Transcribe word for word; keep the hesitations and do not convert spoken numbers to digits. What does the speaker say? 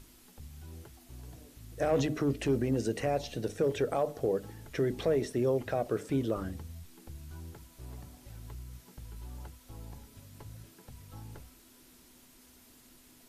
Algae-proof tubing is attached to the filter out port to replace the old copper feed line.